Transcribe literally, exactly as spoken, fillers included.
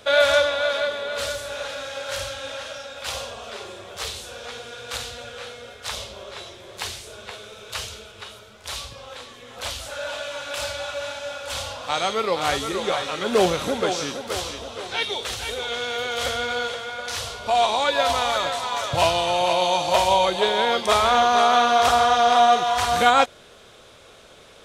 حرم رقیه یا همه نوه خون بشید. پاهای من پاهای من